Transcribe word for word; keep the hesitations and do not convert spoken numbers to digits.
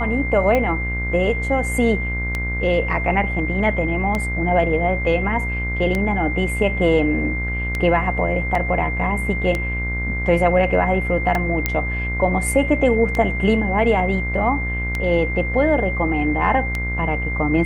Bonito, bueno, de hecho sí, eh, acá en Argentina tenemos una variedad de temas. Qué linda noticia que, mm, que vas a poder estar por acá, así que estoy segura que vas a disfrutar mucho. Como sé que te gusta el clima variadito, eh, te puedo recomendar para que comiences